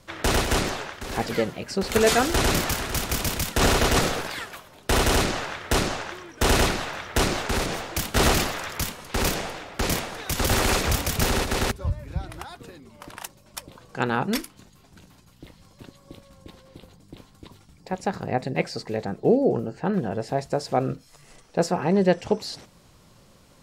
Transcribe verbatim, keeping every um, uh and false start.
Hatte der ein Exoskelett an? Granaten? Tatsache, er hatte ein Exoskelett an. Oh, eine Thunder. Das heißt, das waren, das war eine der Trupps,